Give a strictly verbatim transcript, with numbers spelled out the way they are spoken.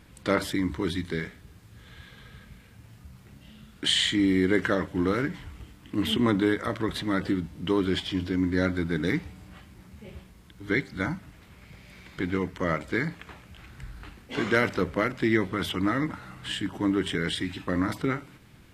taxe, impozite și recalculări în sumă de aproximativ douăzeci și cinci de miliarde de lei. Vechi, da? Pe de o parte. Pe de altă parte, eu personal și conducerea și echipa noastră